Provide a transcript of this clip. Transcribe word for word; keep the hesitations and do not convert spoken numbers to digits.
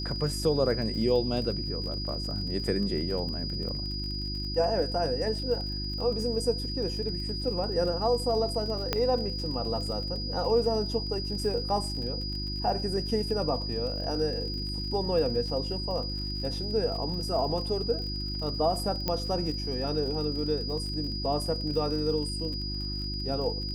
kapasite olarak hani iyi olmaya da biliyorlar bazen. Hani yeterince iyi olmayabiliyorlar. Ya evet aynen. Yani şimdi ama bizim mesela Türkiye'de şöyle bir kültür var. Yani halı sahalar sadece hani eğlenmek için varlar zaten. Yani o yüzden çok da kimse kasmıyor. Herkese keyfine bakıyor. Yani futbolunu oynamaya çalışıyor falan. Ya şimdi ama mesela amatörde daha sert maçlar geçiyor. Yani hani böyle nasıl diyeyim daha sert müdahaleler olsun. Yani